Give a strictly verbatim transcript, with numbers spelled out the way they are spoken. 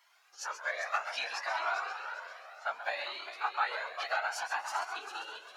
sampai akhir sekarang, sampai apa yang kita rasakan saat ini.